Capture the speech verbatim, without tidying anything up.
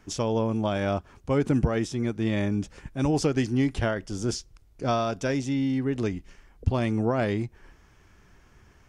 Solo and Leia, both embracing at the end, and also these new characters, this uh, Daisy Ridley playing Rey.